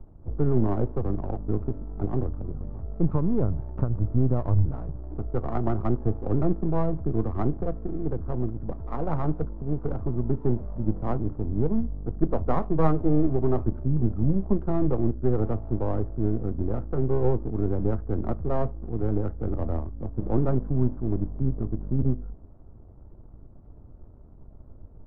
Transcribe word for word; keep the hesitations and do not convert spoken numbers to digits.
Bildung heißt ja dann auch wirklich ein anderer Karrierepfad. Informieren kann sich jeder online. Das wäre einmal Handfest online zum Beispiel oder handwerk punkt de, da kann man sich über alle Handwerksberufe erstmal so ein bisschen digital informieren. Es gibt auch Datenbanken, wo man nach Betrieben suchen kann. Bei uns wäre das zum Beispiel die Lehrstellenbörse oder der Lehrstellenatlas oder der Lehrstellenradar. Das sind Online-Tools, wo man die Betriebe